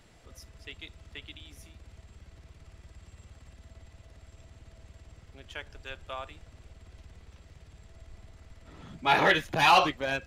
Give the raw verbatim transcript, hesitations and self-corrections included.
Let's take it take it easy. I'm gonna check the dead body. My heart is pounding, man.